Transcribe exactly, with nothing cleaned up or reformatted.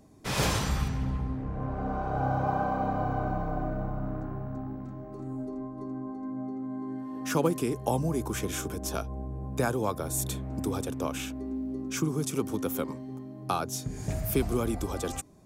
সবাইকে অমর একুশের শুভেচ্ছা। তেরো আগস্ট দু হাজার দশ শুরু হয়েছিল ভূত এফ এম। আজ ফেব্রুয়ারি দু হাজার